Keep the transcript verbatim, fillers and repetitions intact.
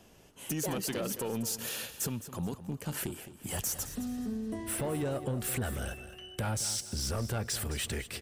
Diesmal ja, zu Gast bei uns zum Komotten-Café. Jetzt. Feuer und Flamme. Das Sonntagsfrühstück.